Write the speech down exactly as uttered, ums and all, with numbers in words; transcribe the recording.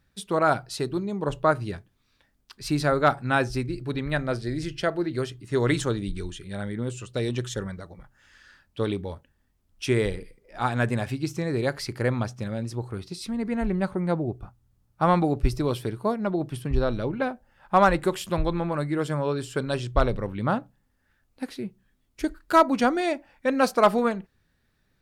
τώρα σε τούτη την προσπάθεια συσσαγωγικά να ζητήσει, που τη μια να ζητήσει και από δικαιώσει, θεωρείς ότι δικαιούσε, για να μιλούμε σωστά, γιατί δεν ξέρουμε τα ακόμα. Το λοιπόν, και α, να την αφήκει στην εταιρεία ξεκρέμα στην απέναντι της υποχρεωστής, σημαίνει πει άλλη μια χρονιά που κούπα. Άμα αποκοπιστεί ποδοσφαιρικό, να αποκοπιστούν και τα άλλα ούλα. Άμα ανεκιώξει τον κόσμο μόνο κύριος αιμοδότης σου, να έχεις πάλι πρόβλημα. Εντάξει. Και κάπου για μέ, να στραφούμε.